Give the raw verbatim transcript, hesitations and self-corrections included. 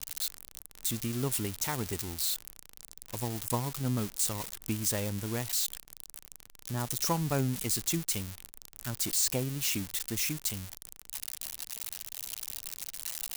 to the lovely taradiddles of old Wagner, Mozart, Bizet and the rest. Now the trombone is a tooting, out its scaly chute the shooting.